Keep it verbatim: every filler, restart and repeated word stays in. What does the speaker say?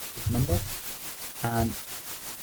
this number, and